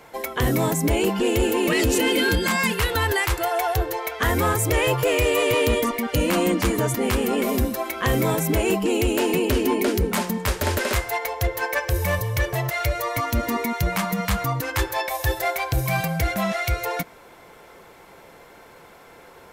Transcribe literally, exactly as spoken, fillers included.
I must make it. When you lie, you not let go. I must make it. In Jesus' name, I must make it.